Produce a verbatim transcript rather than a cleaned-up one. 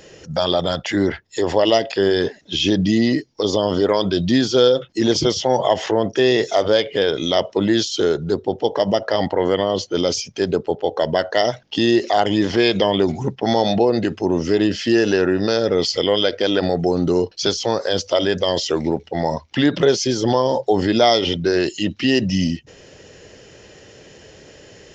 dans la nature. Et voilà que jeudi, aux environs de dix heures, ils se sont affrontés avec la police de Popokabaka en provenance de la cité de Popokabaka qui arrivait dans le groupement Mbondi pour vérifier les rumeurs selon lesquelles les Mobondo se sont installés dans ce groupement. Plus précisément au village de Ipiedi.